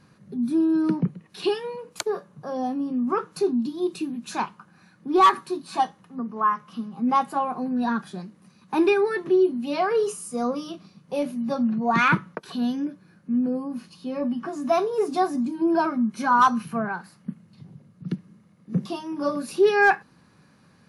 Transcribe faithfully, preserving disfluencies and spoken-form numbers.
do king to, uh, I mean, rook to d two check. We have to check the black king, and that's our only option. And it would be very silly if the black king moved here, because then he's just doing our job for us. The king goes here.